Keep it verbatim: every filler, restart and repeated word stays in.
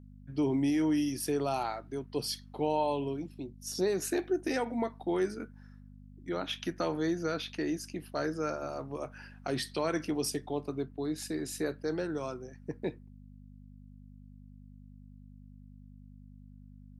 dormiu e, sei lá, deu torcicolo, enfim, sempre tem alguma coisa. Eu acho que talvez, eu acho que é isso que faz a, a, a história que você conta depois ser, ser até melhor, né?